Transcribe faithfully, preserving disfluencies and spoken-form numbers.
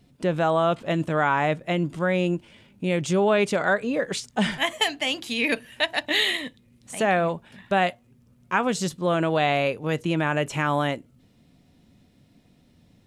develop and thrive and bring, you know, joy to our ears. Thank you. Thank so, you. But I was just blown away with the amount of talent